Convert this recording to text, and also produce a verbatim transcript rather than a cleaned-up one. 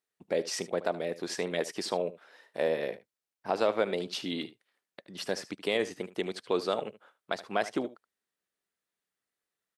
um pet de cinquenta metros, cem metros, que são é, razoavelmente distâncias pequenas e tem que ter muita explosão, mas por mais que o